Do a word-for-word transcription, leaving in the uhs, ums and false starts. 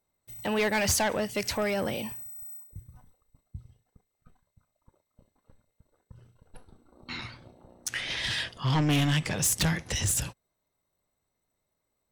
And we are going to start with Victoria Lane. Oh man, I gotta start this.